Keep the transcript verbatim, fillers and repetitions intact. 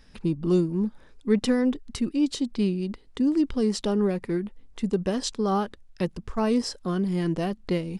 Bloom returned to each deed duly placed on record to the best lot at the price on hand that day.